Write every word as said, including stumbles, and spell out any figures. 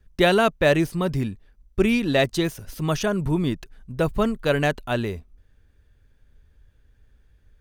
त्याला पॅरिसमधील pre Lachaise स्मशानभूमीत दफन करण्यात आले.